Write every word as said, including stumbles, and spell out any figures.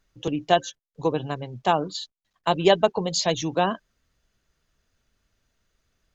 autoritats governamentals, aviat va començar a jugar